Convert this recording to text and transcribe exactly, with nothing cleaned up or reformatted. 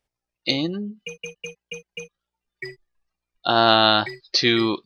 in uh, to